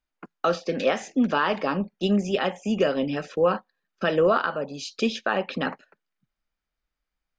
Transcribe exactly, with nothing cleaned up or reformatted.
Aus dem ersten Wahlgang ging sie als Siegerin hervor, verlor aber die Stichwahl knapp.